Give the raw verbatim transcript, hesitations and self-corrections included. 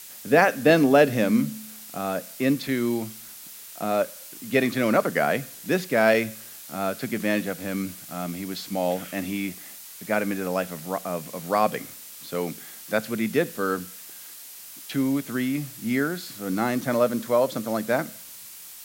That then led him uh, into uh, getting to know another guy. This guy uh, took advantage of him. Um, he was small, and he got him into the life of, of, of robbing. So that's what he did for two, three years, so nine, ten, eleven, twelve, something like that.